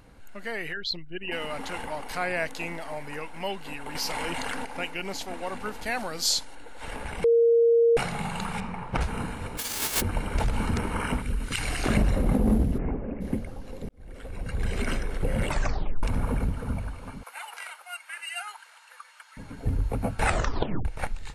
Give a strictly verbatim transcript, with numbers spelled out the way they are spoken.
Okay, here's some video I took while kayaking on the Okmulgee recently. Thank goodness for waterproof cameras.